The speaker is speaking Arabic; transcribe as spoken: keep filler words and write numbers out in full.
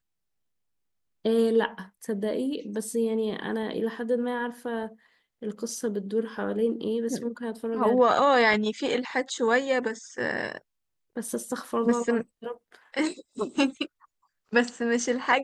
إيه لا تصدقي، بس يعني انا الى حد ما عارفة القصة بتدور حوالين ايه، بس ممكن اتفرج هو عليه. اه يعني في إلحاد شوية بس. بس استغفر الله بس م- العظيم يا رب. بس مش الحاجة